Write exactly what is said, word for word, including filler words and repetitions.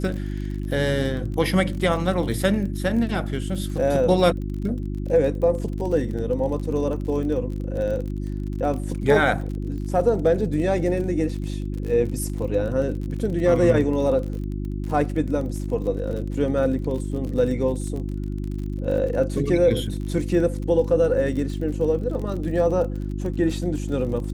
e, hoşuma gittiği anlar oluyor. Sen sen ne yapıyorsun? Futbolla ee, Evet, ben futbolla ilgileniyorum. Amatör olarak da oynuyorum. Ee, ya futbol ya. zaten bence dünya genelinde gelişmiş e, bir spor yani. Hani bütün dünyada hmm. yaygın olarak takip edilen bir spordan yani. Premier Lig olsun, La Liga olsun. Ee, yani Türkiye'de Türkiye'de futbol o kadar e, gelişmemiş olabilir ama dünyada çok geliştiğini düşünüyorum ben.